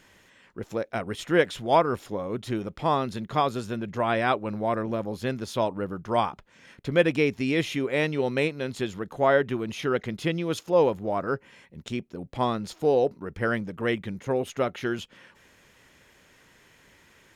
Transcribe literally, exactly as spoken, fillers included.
reflect, uh, restricts water flow to the ponds and causes them to dry out when water levels in the Salt River drop. To mitigate the issue, annual maintenance is required to ensure a continuous flow of water and keep the ponds full, repairing the grade control structures,